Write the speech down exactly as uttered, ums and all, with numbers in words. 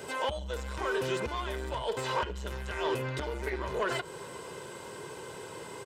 All this carnage is my fault. Hunt him down. Don't be remorseful.